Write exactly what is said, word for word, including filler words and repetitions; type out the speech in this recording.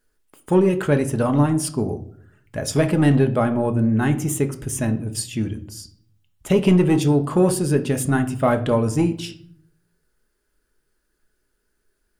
Fully accredited online school that's recommended by more than ninety-six percent of students. Take individual courses at just ninety-five dollars each.